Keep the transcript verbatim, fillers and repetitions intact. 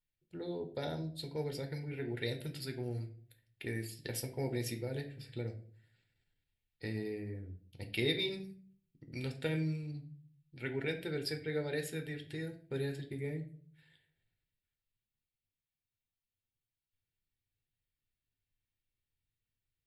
Pero Pam son como personajes muy recurrentes, entonces como que es- ya son como principales. Entonces, claro. Eh, Kevin no es tan recurrente, pero siempre que aparece es divertido. Podría decir que Kevin.